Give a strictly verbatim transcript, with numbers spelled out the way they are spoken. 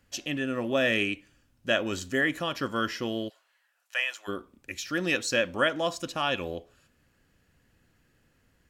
ended in a way that was very controversial. Fans were extremely upset. Bret lost the title.